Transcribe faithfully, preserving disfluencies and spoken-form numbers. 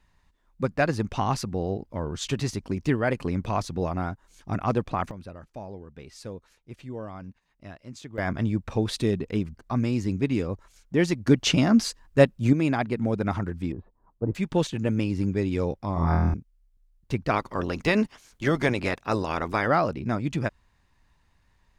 But that is impossible, or statistically, theoretically impossible on a on other platforms that are follower-based. So if you are on uh, Instagram and you posted a amazing video, there's a good chance that you may not get more than one hundred views. But if you posted an amazing video on TikTok or LinkedIn, you're going to get a lot of virality. Now, YouTube has